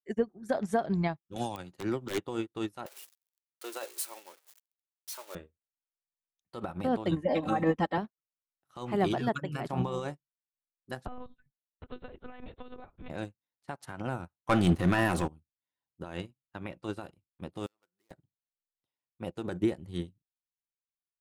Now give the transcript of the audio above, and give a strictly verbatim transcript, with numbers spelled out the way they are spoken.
Tự dưng cũng rợn rợn nhỉ? Đúng rồi, thế lúc đấy tôi tôi dậy, tôi dậy xong rồi xong rồi tôi bảo mẹ Tức là tôi là tỉnh dậy "Mẹ ở ngoài ơi" đời thật á? Không, Hay là ý vẫn là là vẫn tỉnh đang lại trong trong mơ mơ? ấy. Đang Ờ, tôi dậy tôi lay mẹ tôi, tôi bảo: "Mẹ ơi, chắc chắn là con nhìn thấy ma rồi." Đấy, là mẹ tôi dậy, mẹ tôi bật điện. Mẹ tôi bật điện thì